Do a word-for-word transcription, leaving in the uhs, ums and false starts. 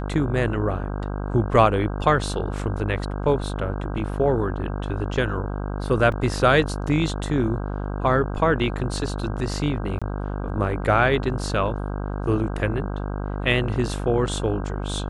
two men arrived, who brought a parcel from the next posta to be forwarded to the general, so that besides these two, our party consisted this evening of my guide and self, the lieutenant, and his four soldiers.